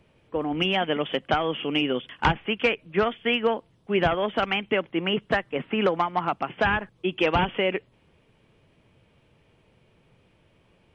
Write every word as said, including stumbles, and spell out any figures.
economía de los Estados Unidos. Así que yo sigo cuidadosamente optimista que sí lo vamos a pasar y que va a ser